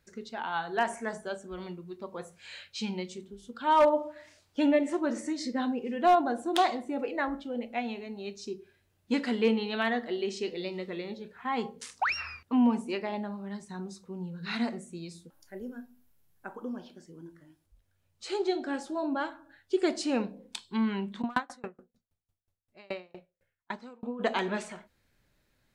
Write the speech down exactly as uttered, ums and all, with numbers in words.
suka ce a last last za su bar min dubu takwas shi na ce to su kawo kin gani saboda sun shiga min ido dama ban so ma in sai ba ina wucewa ne kan ya gani ya ce ya kalle ni ne ma na kalle shi ya kalle ni na kalle ni ce kai in mun sai ga yana ma ban samu sukuni ba gara in siye su. Halima a kudin wa kika sai wannan kayan? Canjin kasuwan ba kika ce mm tumatur eh atargu da albasa.